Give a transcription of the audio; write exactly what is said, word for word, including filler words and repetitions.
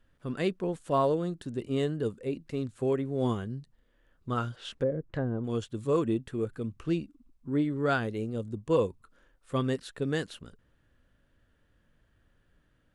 From April following to the end of eighteen forty-one, my spare time was devoted to a complete rewriting of the book from its commencement.